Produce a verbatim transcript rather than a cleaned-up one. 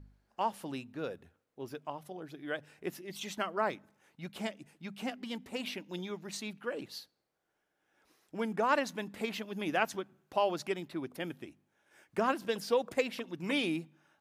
awfully good. Well, is it awful or is it right? It's, it's just not right. You can't, you can't be impatient when you have received grace. When God has been patient with me, that's what Paul was getting to with Timothy. God has been so patient with me,